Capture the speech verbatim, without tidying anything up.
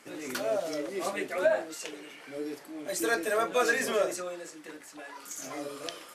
اشتريت انا ما بقدر اسمع